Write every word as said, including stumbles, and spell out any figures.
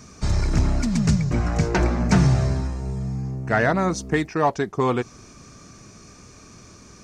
Guyana's Patriotic Coalition